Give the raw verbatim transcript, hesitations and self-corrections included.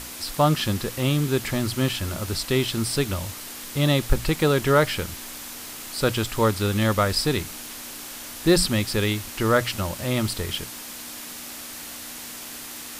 its function to aim the transmission of the station's signal in a particular direction, such as towards a nearby city. This makes it a directional A M station.